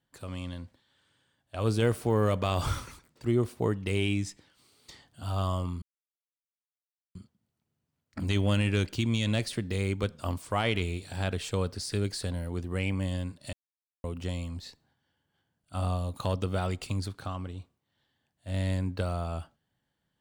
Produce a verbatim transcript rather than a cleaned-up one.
coming. And I was there for about three or four days. Um, they wanted to keep me an extra day, but on Friday, I had a show at the Civic Center with Raymond and James uh, called The Valley Kings of Comedy. And uh,